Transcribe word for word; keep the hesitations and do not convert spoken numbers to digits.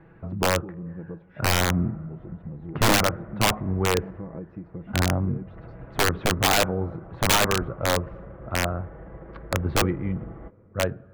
the book um, came out of talking with um, sort of survivals, survivors of uh, of the Soviet Union, right?